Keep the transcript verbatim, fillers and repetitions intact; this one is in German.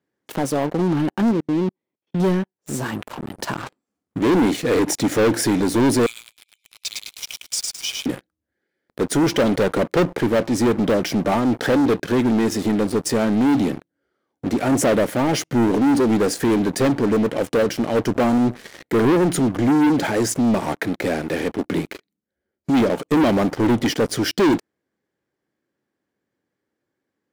Versorgung mal angehen. Hier sein Kommentar. Wenig erhitzt die Volksseele so sehr. Der Zustand der kaputt privatisierten Deutschen Bahn trendet regelmäßig in den sozialen Medien. Und die Anzahl der Fahrspuren sowie das fehlende Tempolimit auf deutschen Autobahnen gehören zum glühend heißen Markenkern der Republik. Wie auch immer man politisch dazu steht,